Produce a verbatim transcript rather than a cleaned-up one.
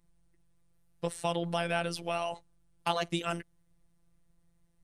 befuddled by that as well. I like the under